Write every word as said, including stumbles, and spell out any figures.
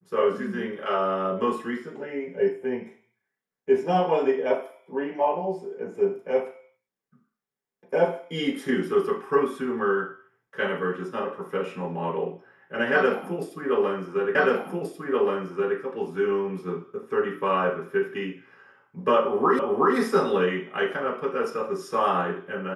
So I was Mhm. using uh, most recently, I think it's not one of the F three models, it's an F F E two, so it's a prosumer kind of version. It's not a professional model. And I had a Okay. full suite of lenses. I had a Okay. full suite of lenses. I had a couple zooms, a, a thirty-five, a fifty. But re recently, I kind of put that stuff aside and